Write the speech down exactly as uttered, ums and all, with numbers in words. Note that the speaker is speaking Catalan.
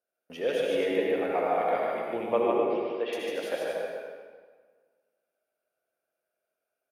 Gest i ella li regala a canvi un valuós teixit de seda.